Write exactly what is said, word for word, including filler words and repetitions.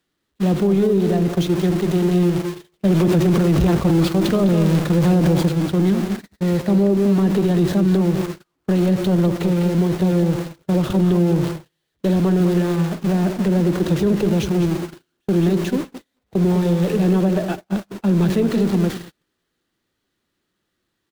el apoyo y la disposición que tiene la Diputación Provincial con nosotros, eh, cabezada por José Antonio. Eh, estamos materializando proyectos en los que hemos estado trabajando de la mano de la, la, de la Diputación, que ya son, son un hecho, como eh, la nueva almacén que se convierte